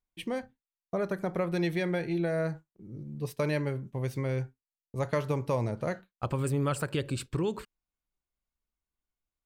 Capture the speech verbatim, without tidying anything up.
ale tak naprawdę nie wiemy, ile dostaniemy, powiedzmy, za każdą tonę, tak? A powiedz mi, masz taki jakiś próg?